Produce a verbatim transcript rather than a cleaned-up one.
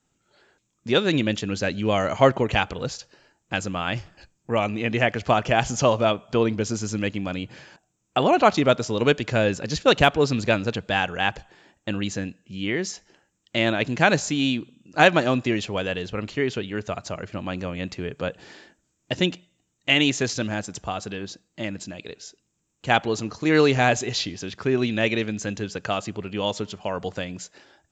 The other thing you mentioned was that you are a hardcore capitalist, as am I. We're on the Indie Hackers podcast. It's all about building businesses and making money. I want to talk to you about this a little bit because I just feel like capitalism has gotten such a bad rap in recent years. And I can kind of see, I have my own theories for why that is, but I'm curious what your thoughts are if you don't mind going into it. But I think any system has its positives and its negatives. Capitalism clearly has issues. There's clearly negative incentives that cause people to do all sorts of horrible things.